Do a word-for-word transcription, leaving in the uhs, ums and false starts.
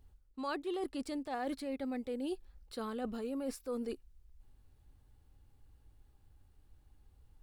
Modular kitchen తయారు చేయటం అంటేనే చాలా భయమేస్తోంది.